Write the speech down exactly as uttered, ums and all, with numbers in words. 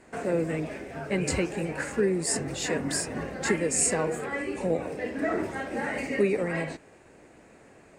clothing and taking cruise ships to the South Pole. We are in a